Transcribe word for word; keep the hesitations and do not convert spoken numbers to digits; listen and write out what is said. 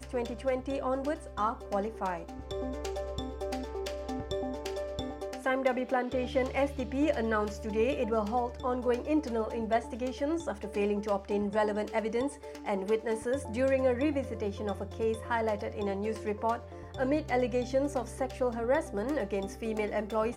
twenty twenty onwards are qualified. Sime Darby Plantation S D P announced today it will halt ongoing internal investigations after failing to obtain relevant evidence and witnesses during a revisitation of a case highlighted in a news report amid allegations of sexual harassment against female employees